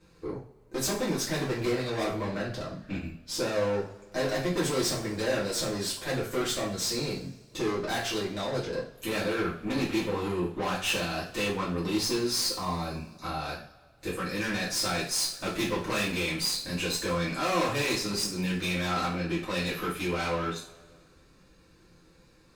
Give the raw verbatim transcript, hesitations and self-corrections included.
it's something that's kind of been gaining a lot of momentum. Mm-hmm. So I, I think there's really something there, and that Sony's kind of first on the scene to actually acknowledge it. Yeah, there are many people who watch uh, day one releases on uh, different internet sites of people playing games and just going, oh, hey, so this is the new game out, I'm going to be playing it for a few hours.